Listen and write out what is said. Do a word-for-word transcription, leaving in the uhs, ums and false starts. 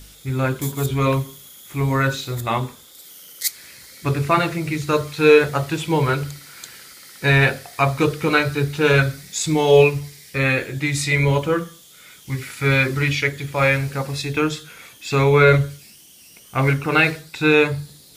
he took as well fluorescent lamp. But the funny thing is that uh, at this moment uh, I've got connected a small uh, D C motor with uh, bridge rectifier and capacitors. So uh, I will connect uh,